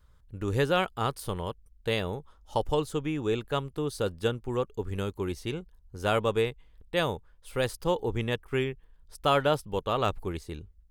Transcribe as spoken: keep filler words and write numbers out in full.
দুহেজাৰ আঠ চনত তেওঁ সফল ছবি ৱেলকাম টু সজ্জনপুৰত অভিনয় কৰিছিল, যাৰ বাবে তেওঁ শ্ৰেষ্ঠ অভিনেত্ৰীৰ ষ্টাৰডাষ্ট বঁটা লাভ কৰিছিল।